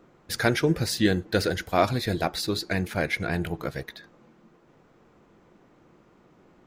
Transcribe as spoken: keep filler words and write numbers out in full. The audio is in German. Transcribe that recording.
Es kann schon passieren, dass ein sprachlicher Lapsus einen falschen Eindruck erweckt.